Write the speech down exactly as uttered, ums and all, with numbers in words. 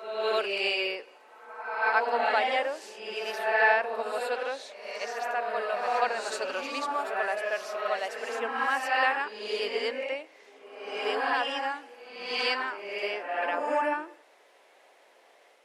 porque acompañaros y disfrutar con vosotros es estar con lo mejor de nosotros mismos, con la, expres- con la expresión más clara y evidente de una vida llena de bravura,